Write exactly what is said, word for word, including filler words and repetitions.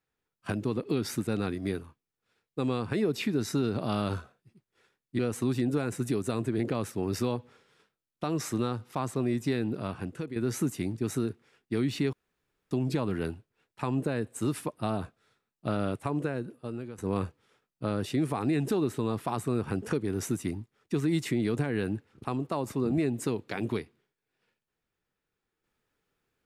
很多的恶事在那里面啊。那么很有趣的是，呃，一个《使徒行传》十九章这边告诉我们说，当时呢发生了一件呃很特别的事情，就是有一些宗教的人，他们在执法啊，呃，他们在呃那个什么呃行法念咒的时候呢，发生了很特别的事情，就是一群犹太人，他们到处的念咒赶鬼。